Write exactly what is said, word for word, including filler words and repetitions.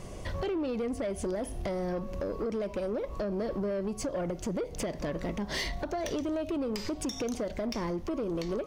ഒരു മീഡിയം സൈസുള്ള ഉരുളക്കിഴങ്ങ് ഒന്ന് വേവിച്ച് ഉടച്ചത് ചേർത്ത് കൊടുക്കാം കേട്ടോ. അപ്പോൾ ഇതിലേക്ക് നിങ്ങൾക്ക് ചിക്കൻ ചേർക്കാൻ താല്പര്യമില്ലെങ്കിൽ